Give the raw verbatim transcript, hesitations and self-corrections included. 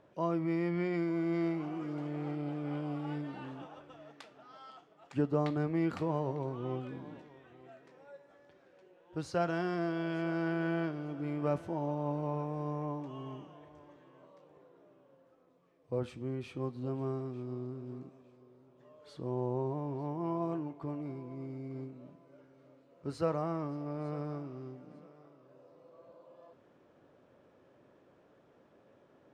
ਓਏ ਬੀਬੀ جدا نمیخوای پسر بی وفا باش میشد ز من سوال کنی پسرم